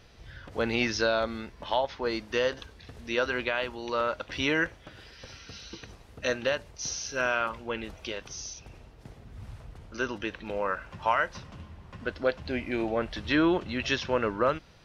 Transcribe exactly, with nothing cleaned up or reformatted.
When he's um, halfway dead, the other guy will uh, appear, and that's uh, when it gets a little bit more hard. But what do you want to do? You just want to run